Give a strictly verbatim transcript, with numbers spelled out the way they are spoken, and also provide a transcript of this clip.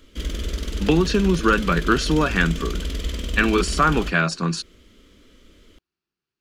The bulletin was read by Ursula Hanford and was simulcast on